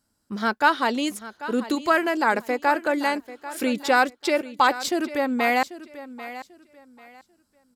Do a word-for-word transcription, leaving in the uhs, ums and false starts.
म्हाका हालींच ऋतुपर्ण लाडफेकार कडल्यान फ्रीचार्ज चेर पांचशें रुपया मेळ्ळ्यात?